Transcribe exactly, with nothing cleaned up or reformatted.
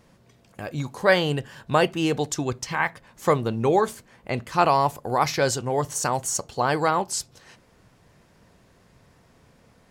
Uh, Ukraine might be able to attack from the north and cut off Russia's north-south supply routes.